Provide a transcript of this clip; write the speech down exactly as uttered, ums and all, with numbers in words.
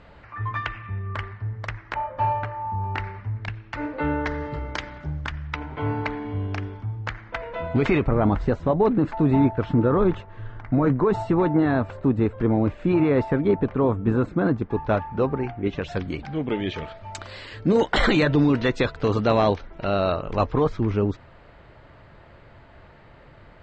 В эфире программа «Все свободны», в студии Виктор Шендерович. Мой гость сегодня в студии в прямом эфире Сергей Петров, бизнесмен и депутат. Добрый вечер, Сергей. Добрый вечер. Ну, я думаю, для тех, кто задавал э, вопросы, уже